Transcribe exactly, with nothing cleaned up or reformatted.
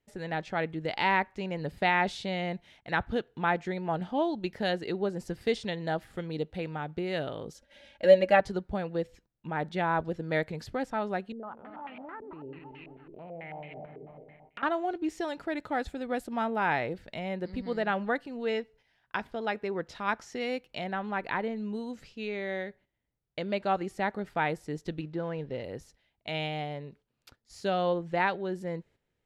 And then I tried to do the acting and the fashion, and I put my dream on hold because it wasn't sufficient enough for me to pay my bills. And then it got to the point with my job with American Express. I was like, you know, I'm not happy. And I don't want to be selling credit cards for the rest of my life. And the mm-hmm. people that I'm working with, I felt like they were toxic. And I'm like, I didn't move here and make all these sacrifices to be doing this. And so that was in